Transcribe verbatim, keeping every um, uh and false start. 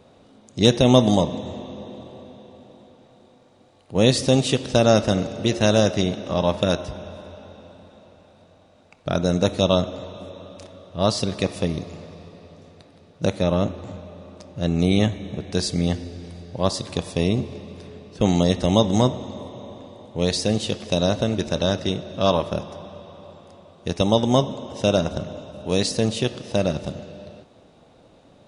يتمضمض ويستنشق ثلاثا بثلاث غرفات بعد أن ذكر غسل الكفين، ذكر النية والتسمية وغسل الكفين، ثم يتمضمض ويستنشق ثلاثا بثلاث غرفات. يتمضمض ثلاثا ويستنشق ثلاثا.